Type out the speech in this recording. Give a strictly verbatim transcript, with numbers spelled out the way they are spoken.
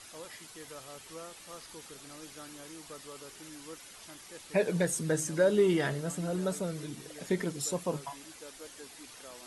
ئەوەشی تێدا هاتووە پاسکۆکردنەوەی زانیاری و بەدواداتی ورد چەند بس بس ده ليه يعني مثلا هل مثلا فكرة السفر